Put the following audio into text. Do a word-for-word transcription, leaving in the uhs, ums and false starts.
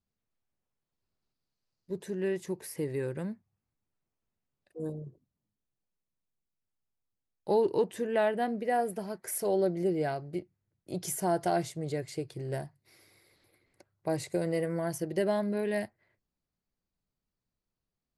Bu türleri çok seviyorum. Ee, O, o türlerden biraz daha kısa olabilir ya. Bir, iki saate aşmayacak şekilde. Başka önerim varsa. Bir de ben böyle